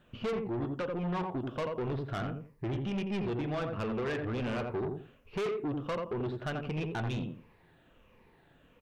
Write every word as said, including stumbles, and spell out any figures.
সেই গুৰুত্বপূৰ্ণ উৎসৱ অনুষ্ঠান ৰীতি নীতি যদি মই ভালদৰে ধৰি নাৰাখো সেই উৎসৱ অনুষ্ঠানখিনি আমি